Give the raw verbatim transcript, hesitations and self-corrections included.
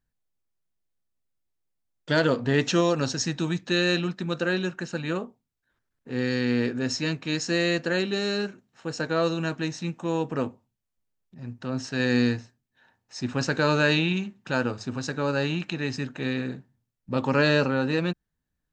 Claro, de hecho, no sé si tuviste el último tráiler que salió. Eh, decían que ese tráiler fue sacado de una Play cinco Pro. Entonces, si fue sacado de ahí, claro, si fue sacado de ahí, quiere decir que va a correr relativamente.